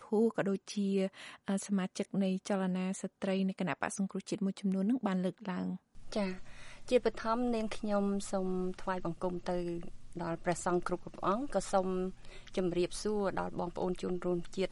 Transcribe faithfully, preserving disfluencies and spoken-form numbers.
ភូក៏ដូចជាសមាជិកនៃចលនាស្ត្រីនៃគណៈបក្សសង្គ្រោះជាតិមួយចំនួននឹងបានលើកឡើងចាជាបឋមនាងខ្ញុំសូមថ្វាយបង្គំទៅដល់ព្រះសង្ឃគ្រប់ព្រះអង្គក៏សូមជម្រាបសួរដល់បងប្អូនជនរួមជាតិ